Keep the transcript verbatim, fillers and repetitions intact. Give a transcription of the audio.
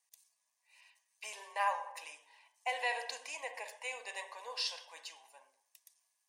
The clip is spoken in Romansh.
Pil naucli, el veva tuttina cartiu dad enconuscher quei giuven.